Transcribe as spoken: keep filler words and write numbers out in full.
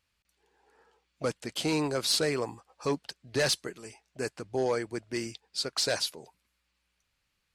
But the king of Salem hoped desperately that the boy would be successful.